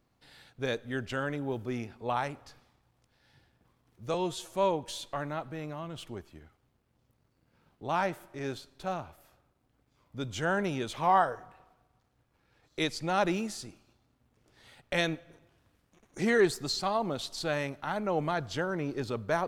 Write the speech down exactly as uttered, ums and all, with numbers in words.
that your journey will be light. Those folks are not being honest with you. Life is tough. The journey is hard. It's not easy. And here is the psalmist saying, I know my journey is about